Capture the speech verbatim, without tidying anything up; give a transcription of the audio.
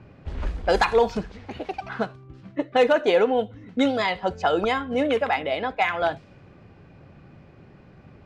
tự tạch luôn. Hơi khó chịu đúng không? Nhưng mà thật sự nhá, nếu như các bạn để nó cao lên